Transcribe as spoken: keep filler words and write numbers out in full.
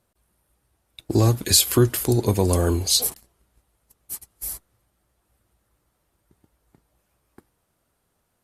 Love is fruitful of alarms.